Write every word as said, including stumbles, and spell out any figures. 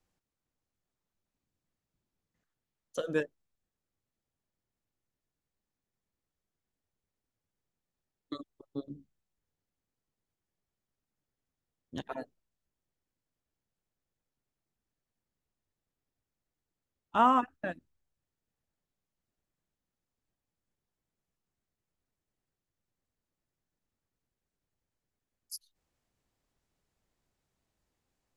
Tabii. Hı hı. Evet. Aa, evet.